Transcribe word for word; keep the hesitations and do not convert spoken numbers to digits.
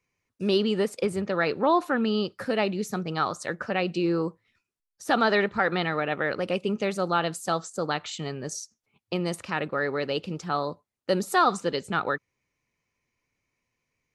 maybe this isn't the right role for me. Could I do something else? Or could I do some other department or whatever? Like, I think there's a lot of self-selection in this, in this category where they can tell themselves that it's not working.